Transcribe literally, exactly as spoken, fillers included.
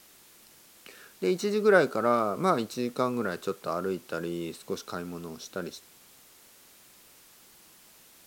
でいちじぐらいからまあいちじかんぐらいちょっと歩いたり少し買い物をしたり